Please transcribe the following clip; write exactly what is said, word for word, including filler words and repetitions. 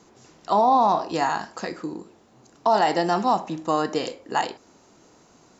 oh ya quite cool oh like the number of people that like